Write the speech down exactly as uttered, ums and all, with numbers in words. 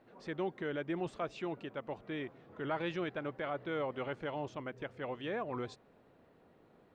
C'est donc la démonstration qui est apportée que la région est un opérateur de référence en matière ferroviaire. On le